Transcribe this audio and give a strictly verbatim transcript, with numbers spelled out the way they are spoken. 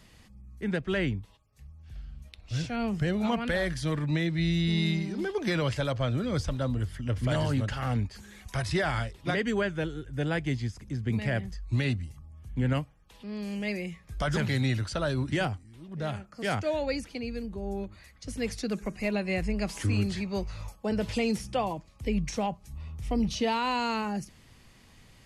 in the plane. Sure. Maybe my bags or maybe mm. maybe get off the You know, sometimes the flight No, you not, can't. But yeah, like, maybe where the the luggage is is being maybe. kept. Maybe. You know? Mm, maybe. But don't get it. Yeah. Yeah, because yeah. stowaways can even go just next to the propeller there. I think I've seen Dude. people, when the plane stops, they drop from just